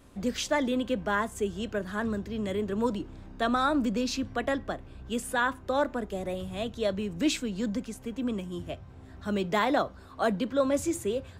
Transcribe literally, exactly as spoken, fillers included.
अध्यक्षता लेने के बाद से ही प्रधानमंत्री नरेंद्र मोदी तमाम विदेशी पटल पर ये साफ तौर पर कह रहे हैं कि अभी विश्व युद्ध की स्थिति में नहीं है। हमें डायलॉग और डिप्लोमेसी से